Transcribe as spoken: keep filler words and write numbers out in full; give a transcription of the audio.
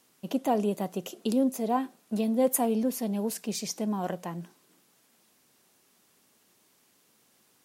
Ekitaldietatik iluntzera jendetza bildu zen eguzki sistema horretan.